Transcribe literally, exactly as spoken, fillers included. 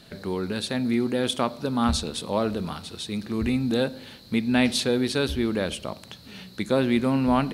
told us, and we would have stopped the masses, all the masses, including the midnight services we would have stopped. Because we don't want